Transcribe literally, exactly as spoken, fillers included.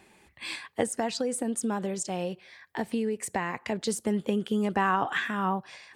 especially since Mother's Day a few weeks back. I've just been thinking about how